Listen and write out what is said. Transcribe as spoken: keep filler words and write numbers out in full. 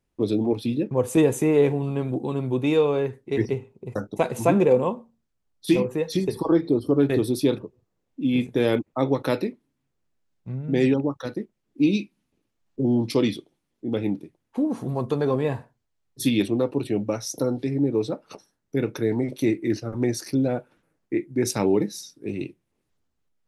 ¿Conoces morcilla? Morcilla, sí, es un, embu- un embutido, es, es- Es- es- es Exacto. sa- es Ujú. sangre, ¿o no? La Sí, morcilla, sí, es sí, correcto, es correcto, eso sí, es cierto. sí, Y sí. te dan aguacate, Mm. medio aguacate y un chorizo, imagínate. Uf, un montón de comida. Sí, es una porción bastante generosa, pero créeme que esa mezcla eh, de sabores eh,